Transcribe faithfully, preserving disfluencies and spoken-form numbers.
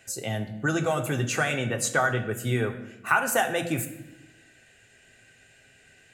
and really going through the training that started with you. How does that make you